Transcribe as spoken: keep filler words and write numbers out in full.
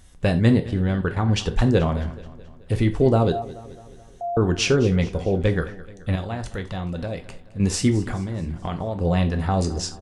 That minute he remembered how much depended on him. If he pulled out, it would surely make the hole bigger, and at last break down the dike, and the sea would come in on all the land and houses.